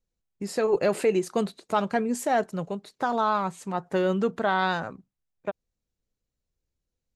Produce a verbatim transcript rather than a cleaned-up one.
Isso é o, é o feliz, quando tu tá no caminho certo, não quando tu tá lá se matando pra.